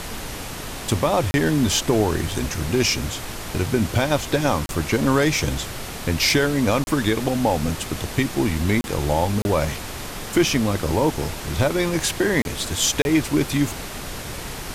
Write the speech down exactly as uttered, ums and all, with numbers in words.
It's about hearing the stories and traditions that have been passed down for generations and sharing unforgettable moments with the people you meet along the way. Fishing like a local is having an experience that stays with you